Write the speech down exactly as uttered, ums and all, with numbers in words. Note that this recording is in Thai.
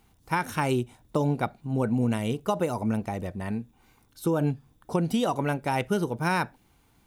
ถ้าใครตรงกับหมวดหมู่ไหนก็ไปออกกำลังกายแบบนั้นส่วนคนที่ออกกำลังกายเพื่อสุขภาพ